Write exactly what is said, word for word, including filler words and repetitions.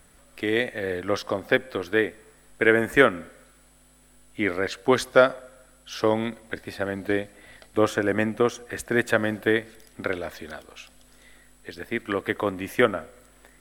que eh, los conceptos de prevención y respuesta son precisamente dos elementos estrechamente relacionados. Es decir, lo que condiciona